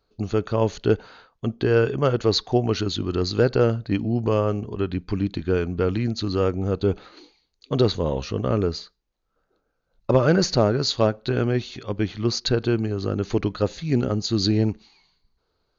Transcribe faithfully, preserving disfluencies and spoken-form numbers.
verkaufte und der immer etwas Komisches über das Wetter, die U-Bahn oder die Politiker in Berlin zu sagen hatte, und das war auch schon alles. Aber eines Tages fragte er mich, ob ich Lust hätte, mir seine Fotografien anzusehen,